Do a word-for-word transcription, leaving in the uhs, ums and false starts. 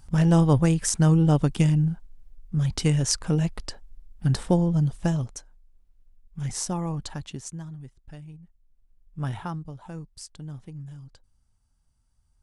My love awakes no love again, my tears collect and fall unfelt. My sorrow touches none with pain, my humble hopes to nothing melt.